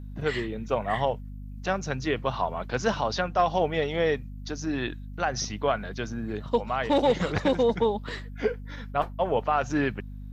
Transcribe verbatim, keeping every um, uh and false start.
特别严重，然后这样成绩也不好嘛。可是好像到后面，因为就是烂习惯了，就是我妈也然后我爸是比